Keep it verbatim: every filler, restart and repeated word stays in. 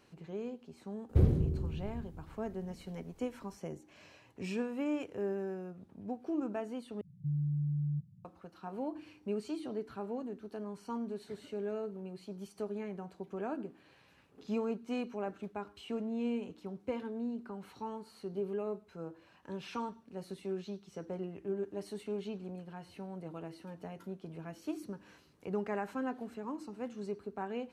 immigrés qui sont euh, étrangères et parfois de nationalité française. Je vais euh, beaucoup me baser sur mes propres travaux, mais aussi sur des travaux de tout un ensemble de sociologues, mais aussi d'historiens et d'anthropologues, qui ont été pour la plupart pionniers et qui ont permis qu'en France se développe un champ de la sociologie qui s'appelle la sociologie de l'immigration, des relations interethniques et du racisme. Et donc à la fin de la conférence, en fait, je vous ai préparé